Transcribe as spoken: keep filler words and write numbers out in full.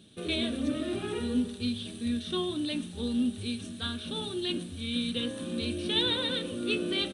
Und ich fühl schon längst und ich sah schon längst jedes Mädchen ist sehr